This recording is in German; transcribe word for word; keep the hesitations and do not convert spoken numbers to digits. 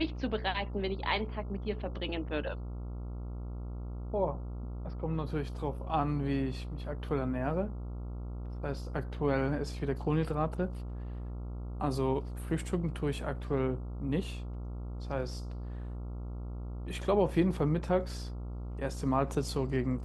mich zubereiten, wenn ich einen Tag mit dir verbringen würde? Oh, es kommt natürlich darauf an, wie ich mich aktuell ernähre. Das heißt, aktuell esse ich wieder Kohlenhydrate. Also frühstücken tue ich aktuell nicht. Das heißt, ich glaube auf jeden Fall mittags, die erste Mahlzeit so gegen